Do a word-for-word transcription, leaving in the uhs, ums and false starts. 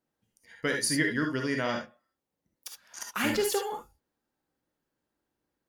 But so you're you're really not. I just don't.